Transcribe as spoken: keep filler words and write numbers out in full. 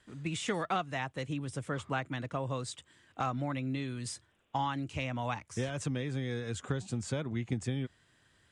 be sure of that, that he was the first black man to co-host uh, Morning News on K M O X. Yeah, it's amazing. As Kristen said, we continue